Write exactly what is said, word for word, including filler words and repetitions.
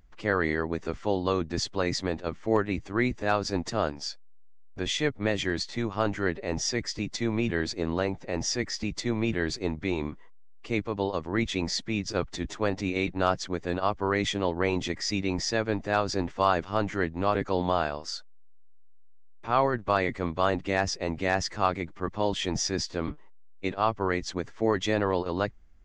carrier with a full load displacement of forty-three thousand tons. The ship measures two hundred sixty-two meters in length and sixty-two meters in beam, capable of reaching speeds up to twenty-eight knots with an operational range exceeding seven thousand five hundred nautical miles. Powered by a combined gas and gas-cogeig propulsion system, it operates with four General Electric